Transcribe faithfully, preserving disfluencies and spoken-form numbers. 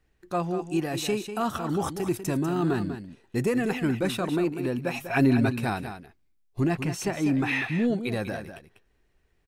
إلى شيء آخر مختلف تماما. لدينا نحن البشر ميل إلى البحث عن المكانة، هناك سعي محموم إلى ذلك.